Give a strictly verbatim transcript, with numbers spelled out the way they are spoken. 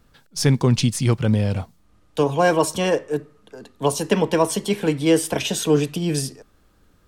syn končícího premiéra. Tohle je vlastně, vlastně ty motivace těch lidí je strašně složitý vz...